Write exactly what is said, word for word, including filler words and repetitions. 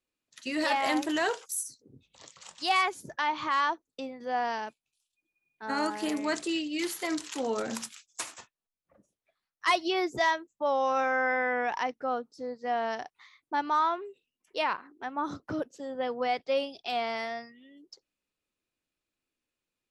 Do you have yes. envelopes? Yes, I have in the... Uh, okay, what do you use them for? I use them for, I go to the, my mom, yeah, my mom go to the wedding and